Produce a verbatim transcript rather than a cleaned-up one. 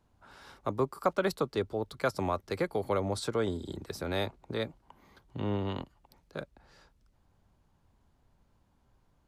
まあ、ブックカタリストっていうポッドキャストもあって、結構これ面白いんですよね。で、うん。で